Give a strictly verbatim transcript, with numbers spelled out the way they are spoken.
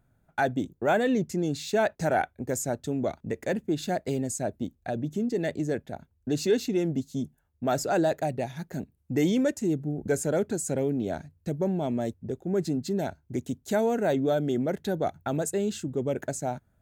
Abe ranar Litinin sha tara ga Satumba da ƙarfe sha ɗaya na safe a bikin jana'izarta da shirye-shiryen biki masu alaƙa da hakan da yi mata yabo ga sarautar sarauniya ta ban mamaki da kuma jinjina ga kyakkyawar rayuwa mai martaba a matsayin shugabar ƙasa.